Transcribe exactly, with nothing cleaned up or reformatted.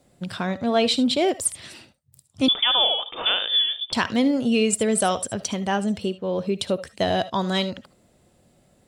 current relationships. In Chapman used the results of ten thousand people who took the online